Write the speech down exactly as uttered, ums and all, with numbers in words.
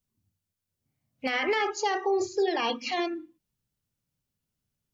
拿那家公司来看。